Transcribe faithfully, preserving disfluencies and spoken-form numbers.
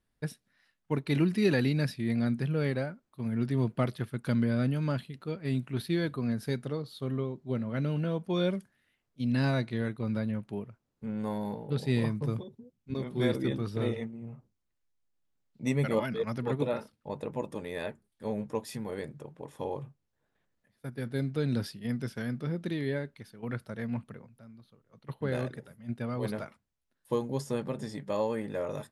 Es porque el ulti de la Lina, si bien antes lo era, con el último parche fue cambiado a daño mágico e inclusive con el cetro solo, bueno, gana un nuevo poder y nada que ver con daño puro. Lo No, siento, no me perdí pudiste el pasar. premio. Dime que Pero va a bueno, haber no te otra, preocupes. otra oportunidad o un próximo evento, por favor. Estate atento en los siguientes eventos de trivia que seguro estaremos preguntando sobre otro juego que Dale. también te va a Bueno, gustar. fue un gusto haber participado y la verdad